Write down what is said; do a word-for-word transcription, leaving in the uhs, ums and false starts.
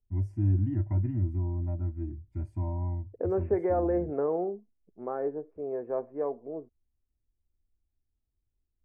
Você lia quadrinhos ou nada a ver? É só Eu não questão do cheguei a ler, seu. não, mas assim, eu já vi alguns